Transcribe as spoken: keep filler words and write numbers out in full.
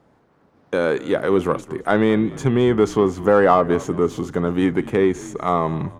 Uh, yeah, it was rusty. I mean, to me, this was very obvious that this was going to be the case. Um,